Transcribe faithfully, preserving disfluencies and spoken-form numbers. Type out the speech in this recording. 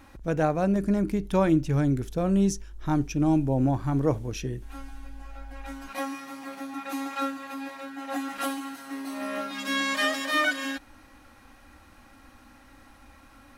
و دعوت میکنیم که تا انتهای این گفتار نیز همچنان با ما همراه باشید.